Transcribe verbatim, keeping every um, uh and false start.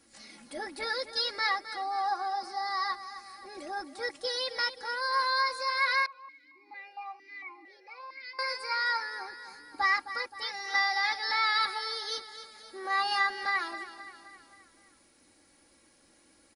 Tuk-tuki ma cosa, tuk-tuki ma cosa, papatin lalaglahi, maya maya.